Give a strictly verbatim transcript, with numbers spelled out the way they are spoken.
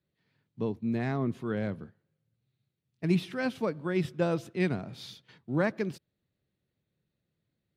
both now and forever. And he stressed what grace does in us. Reconcile